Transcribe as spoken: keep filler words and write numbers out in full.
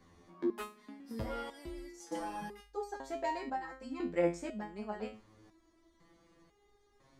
तो सबसे पहले बनाते हैं ब्रेड से बनने वाले